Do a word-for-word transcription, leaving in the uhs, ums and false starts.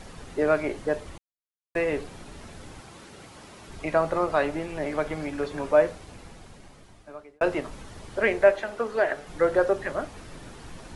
ඒ වගේ ඒ ඊට අමතරව Sybin ඒ වගේම Windows Mobile ඒ වගේ දේවල් තියෙනවා. ඒතර introduction to Android ගත්තොත් එහෙම